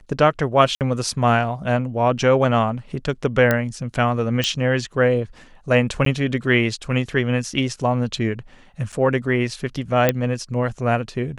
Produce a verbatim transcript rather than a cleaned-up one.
The doctor watched him with a smile, and while Joe went on, he took the bearings and found that the missionary's grave lay in twenty-two degrees, twenty-three minutes east longitude and four degrees, fifty-five minutes north latitude.